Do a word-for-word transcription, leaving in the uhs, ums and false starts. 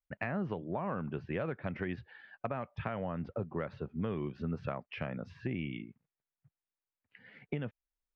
as alarmed as the other countries about Taiwan's aggressive moves in the South China Sea. In a